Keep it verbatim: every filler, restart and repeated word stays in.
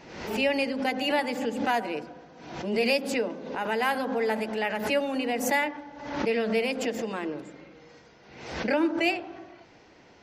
Educativa de sus padres, un derecho avalado por la Declaración Universal de los Derechos Humanos. Rompe